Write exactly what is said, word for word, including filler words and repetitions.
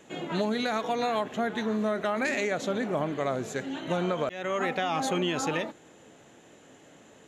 মহিলাসকলৰ অৰ্থনৈতিক উন্নয়নৰ কাৰণে এই আঁচনি গ্ৰহণ কৰা হৈছে। ধন্যবাদ। এটা আঁচনি আছিলে